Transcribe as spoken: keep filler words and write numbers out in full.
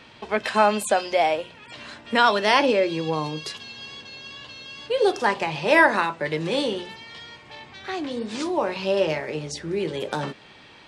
overcome someday. Not with that hair, you won't. You look like a hair hopper to me. I mean, your hair is really un...